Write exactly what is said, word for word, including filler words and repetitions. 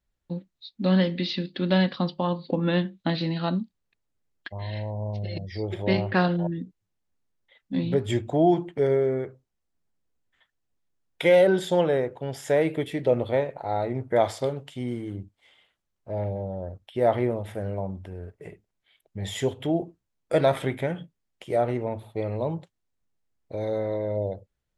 Dans les bus, surtout dans les transports en commun en général. C'est Oh, je super vois. calme. Ben, Oui. du coup, euh, quels sont les conseils que tu donnerais à une personne qui, euh, qui arrive en Finlande, et- mais surtout un Africain qui arrive en Finlande? euh,